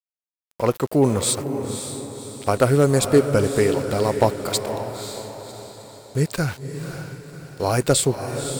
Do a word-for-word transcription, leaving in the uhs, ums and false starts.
Oletko kunnossa? Laita hyvä mies pippeli piiloon, täällä on pakkasta. Mitä? Laita su...